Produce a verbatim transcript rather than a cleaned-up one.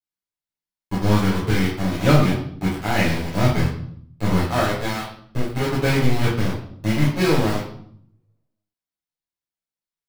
the one that was big on the youngest, which I am with my baby. So I'm like, all right, now, feel the baby with him. Do you feel right?